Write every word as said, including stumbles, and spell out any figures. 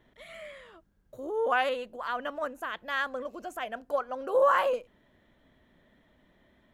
คุยกูเอาน้ำมนต์สาดหน้ามึงแล้วกูจะใส่น้ำกรดลงด้วย